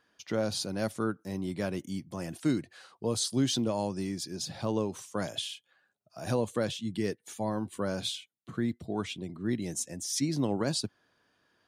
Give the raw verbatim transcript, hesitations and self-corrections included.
stress and effort, and you got to eat bland food. Well, a solution to all these is HelloFresh. Uh, HelloFresh, you get farm fresh, pre-portioned ingredients and seasonal recipes